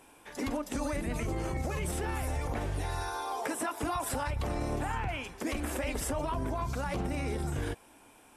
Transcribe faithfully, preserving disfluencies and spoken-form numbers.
He won't do it any. What he say? Cause I floss like, hey, big fame, so I walk like this.